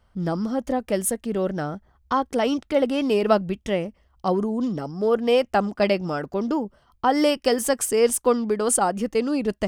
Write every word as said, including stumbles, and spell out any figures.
ನಮ್ಹತ್ರ ಕೆಲ್ಸಕ್ಕಿರೋರ್ನ ಆ ಕ್ಲೈಂಟ್ ಕೆಳ್ಗೇ ನೇರವಾಗ್ ಬಿಟ್ರೆ ಅವ್ರು ನಮ್ಮೋರ್ನೇ ತಮ್ ಕಡೆಗ್ ಮಾಡ್ಕೊಂಡು ಅಲ್ಲೇ ಕೆಲ್ಸಕ್ ಸೇರ್ಸ್ಕೊಂಡ್ಬಿಡೋ ಸಾಧ್ಯತೆನೂ ಇರುತ್ತೆ.